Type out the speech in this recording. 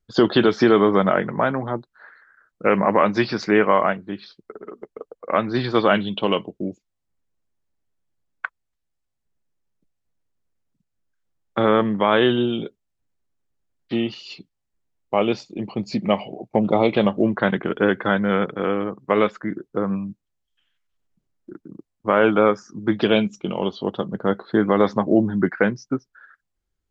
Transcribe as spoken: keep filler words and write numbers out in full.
Ist ja okay, dass jeder da seine eigene Meinung hat. Ähm, aber an sich ist Lehrer eigentlich, äh, an sich ist das eigentlich ein toller Beruf. Ähm, weil ich, weil es im Prinzip nach, vom Gehalt her nach oben keine, Gr- äh, keine, äh, weil das, ge- ähm, weil das begrenzt, genau das Wort hat mir gerade gefehlt, weil das nach oben hin begrenzt ist.